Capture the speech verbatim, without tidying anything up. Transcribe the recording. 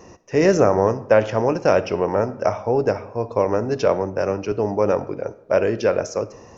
طی زمان در کمال تعجب من ده‌ها و ده‌ها کارمند جوان در آنجا دنبالم بودند برای جلساتی